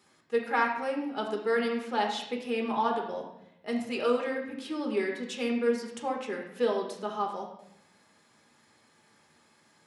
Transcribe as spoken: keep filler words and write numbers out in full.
The crackling of the burning flesh became audible, and the odor peculiar to chambers of torture filled the hovel.